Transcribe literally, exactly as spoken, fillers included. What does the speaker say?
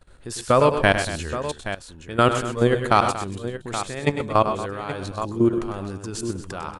His fellow passengers, in unfamiliar costumes, were standing about with their eyes glued upon the distant dock.